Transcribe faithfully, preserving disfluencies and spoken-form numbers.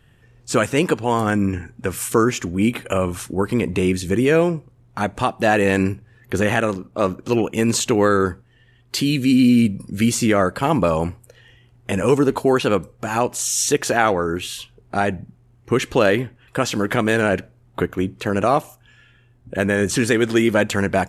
So I think upon the first week of working at Dave's Video, I popped that in because they had a, a little in-store T V V C R combo. And over the course of about six hours, I'd push play, customer would come in, and I'd quickly turn it off. And then as soon as they would leave, I'd turn it back